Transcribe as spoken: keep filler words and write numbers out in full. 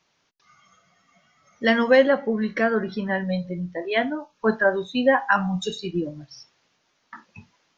La novela, publicada originalmente en italiano, fue traducida a muchos idiomas.